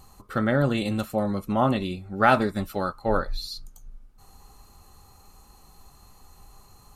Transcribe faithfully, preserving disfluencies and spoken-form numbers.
primarily in the form of monody rather than for a chorus.